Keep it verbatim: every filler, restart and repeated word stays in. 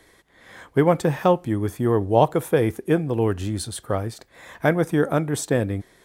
We want to help you with your walk of faith in the Lord Jesus Christ and with your understanding